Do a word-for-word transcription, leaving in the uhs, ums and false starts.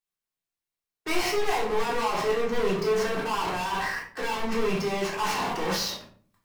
Beth yw'r enw ar offer y fwydydd yn Bara, Grawn Fwydydd a Phabws?